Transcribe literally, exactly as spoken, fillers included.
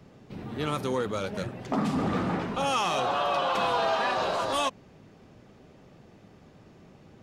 You don't have to worry about it, though. Oh!